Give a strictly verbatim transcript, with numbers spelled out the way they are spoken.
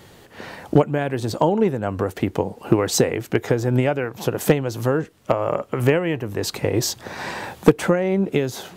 What matters is only the number of people who are saved, because in the other sort of famous ver uh, variant of this case, the train is